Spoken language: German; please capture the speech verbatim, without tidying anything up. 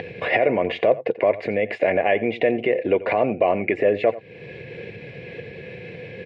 Hermannstadt war zunächst eine eigenständige Lokalbahngesellschaft